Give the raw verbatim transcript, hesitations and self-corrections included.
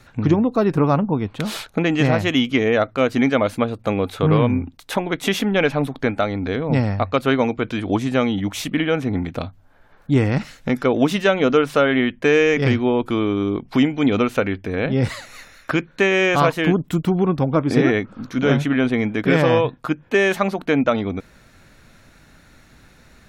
그 정도까지 들어가는 거겠죠. 근데 이제 네. 사실 이게 아까 진행자 말씀하셨던 것처럼 음. 천구백칠십 년에 상속된 땅인데요. 네. 아까 저희가 언급했듯이 오 시장이 육십일 년생입니다. 예. 그러니까 오 시장이 여덟 살일 때 예. 그리고 그 부인분이 여덟 살일 때 예. 그때 사실 아, 두, 두 분은 동갑이세요? 네. 둘 다 네. 육십일 년생인데 그래서 예. 그때 상속된 땅이거든요.